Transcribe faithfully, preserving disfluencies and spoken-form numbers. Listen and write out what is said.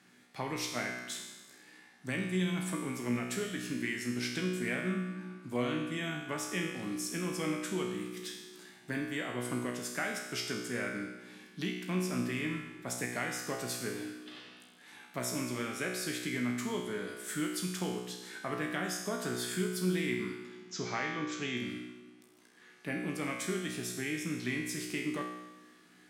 Paulus schreibt: Wenn wir von unserem natürlichen Wesen bestimmt werden, wollen wir, was in uns, in unserer Natur liegt. Wenn wir aber von Gottes Geist bestimmt werden, liegt uns an dem, was der Geist Gottes will. Was unsere selbstsüchtige Natur will, führt zum Tod, aber der Geist Gottes führt zum Leben, zu Heil und Frieden. Denn unser natürliches Wesen lehnt sich gegen Gott.